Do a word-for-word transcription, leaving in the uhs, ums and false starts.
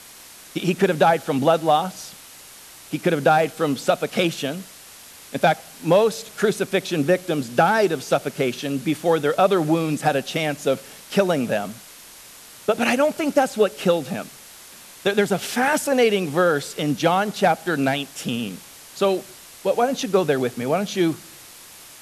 He, he could have died from blood loss. He could have died from suffocation. In fact, most crucifixion victims died of suffocation before their other wounds had a chance of killing them. But, but I don't think that's what killed him. There, there's a fascinating verse in John chapter nineteen. So why don't you go there with me? Why don't you